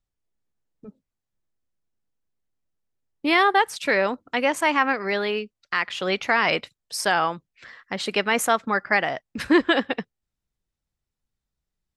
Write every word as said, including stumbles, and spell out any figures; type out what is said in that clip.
Yeah, that's true. I guess I haven't really actually tried, so I should give myself more credit.